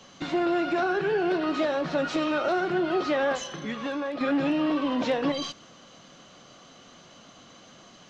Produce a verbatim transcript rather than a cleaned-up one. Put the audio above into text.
Yüzümü görünce, saçını örünce, yüzüme gülünce ne